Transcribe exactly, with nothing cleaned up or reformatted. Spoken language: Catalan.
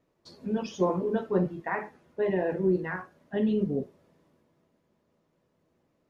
No són una quantitat per a arruïnar a ningú.